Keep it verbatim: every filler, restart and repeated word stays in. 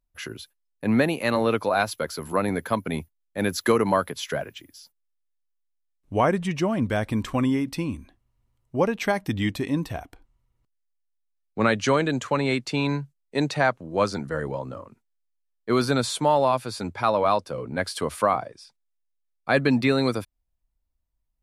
structures, and many analytical aspects of running the company and its go-to-market strategies. Why did you join back in twenty eighteen? What attracted you to Intapp? When I joined in twenty eighteen, Intapp wasn't very well known. It was in a small office in Palo Alto next to a Fry's. I had been dealing with a